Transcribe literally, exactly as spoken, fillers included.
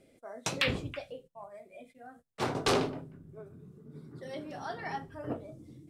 first, you're going to shoot the eight ball in. If you're, so if your other opponent